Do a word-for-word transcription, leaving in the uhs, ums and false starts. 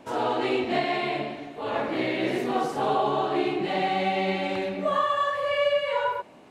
Holy name, for his most holy name.